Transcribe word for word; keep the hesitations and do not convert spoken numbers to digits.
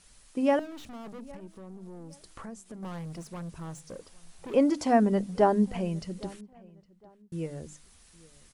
The yellowish marbled paper on the walls depressed the mind as one passed it. The indeterminate dun paint had defined years.